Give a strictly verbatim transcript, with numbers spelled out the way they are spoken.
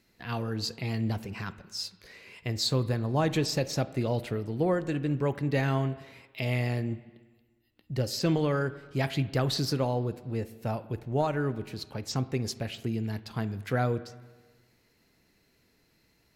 hours and nothing happens. And so then Elijah sets up the altar of the Lord that had been broken down and does similar. He actually douses it all with with uh, with water, which is quite something, especially in that time of drought.